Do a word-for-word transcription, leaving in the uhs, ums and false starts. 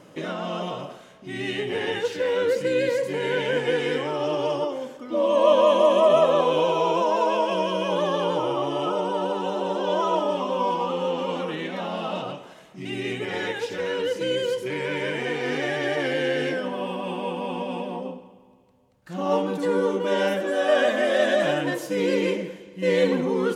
In excelsis Deo gloria, in excelsis Deo. Come to Bethlehem and see, in whose